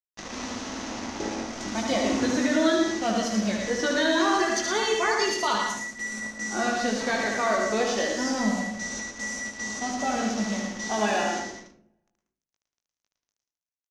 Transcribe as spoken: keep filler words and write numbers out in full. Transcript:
Right there. This is a good one? Oh, this one here. This one? Oh, they're tiny parking spots. Oh, she'll scratch her car with bushes. Oh. Let's go to this one here. Oh my god.